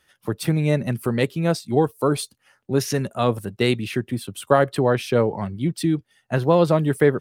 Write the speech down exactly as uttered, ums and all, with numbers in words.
for tuning in and for making us your first listen of the day. Be sure to subscribe to our show on YouTube as well as on your favorite